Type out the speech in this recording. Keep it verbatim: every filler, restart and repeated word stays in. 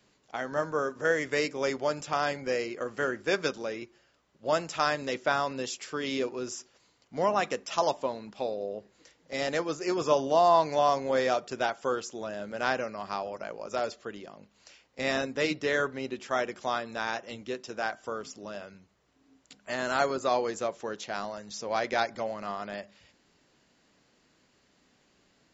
I remember very vaguely one time they, or very vividly, one time they found this tree. It was more like a telephone pole, and it was it was a long, long way up to that first limb, and I don't know how old I was. I was pretty young. And they dared me to try to climb that and get to that first limb. And I was always up for a challenge, so I got going on it.